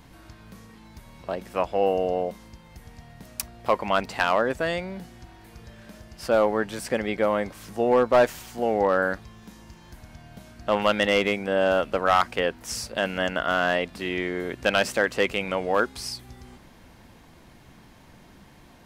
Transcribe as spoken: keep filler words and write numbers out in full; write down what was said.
like the whole Pokemon Tower thing. So we're just going to be going floor by floor, eliminating the the rockets, and then I do then I start taking the warps.